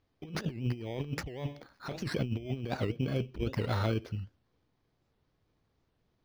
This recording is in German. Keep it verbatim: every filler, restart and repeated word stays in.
Und im Nionentor hat sich ein Bogen der alten Elbbrücke erhalten.